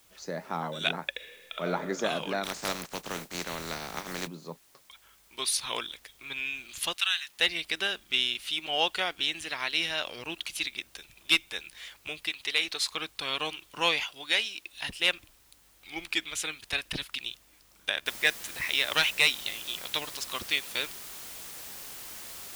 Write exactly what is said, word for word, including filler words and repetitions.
في ساحة لأ، والّا والّا أحجزها هاقول قبلها لك. مثلًا بفترة كبيرة والّا أعمل إيه بالضبط؟ بُص هاقول لك، من فترة للتانية كده بي في مواقع بينزل عليها عروض كتير جدًا، جدًا. ممكن تلاقي تذكرة طيران رايح وجاي هتلاقيها ممكن مثلًا بتلات آلاف جنيه. ده ده بجد، ده حقيقة رايح جاي يعني يعتبر تذكرتين، فاهم؟